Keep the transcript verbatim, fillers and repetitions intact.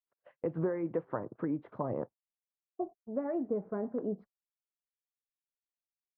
It's very different for each client. It's very different for each